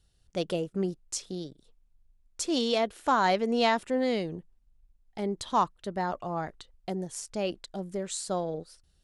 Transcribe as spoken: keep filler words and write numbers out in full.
They gave me tea. Tea at five in the afternoon, and talked about art and the state of their souls.